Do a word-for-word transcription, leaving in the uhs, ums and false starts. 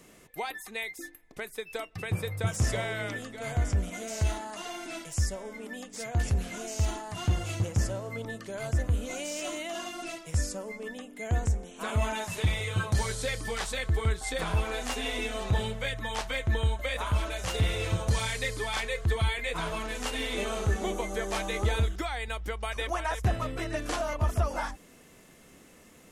What's next? Press it up, press it up, so girl. Many girls in here. There's so many girls in here. There's so many girls in here. There's so many girls in here. I wanna see you push it, push it, push it. I wanna see you move it, move it, move it. I wanna see you wind it, wind it, wind it. I wanna see you move up your body, girl. Grind up your body. When body. I step up in the club, I'm so hot.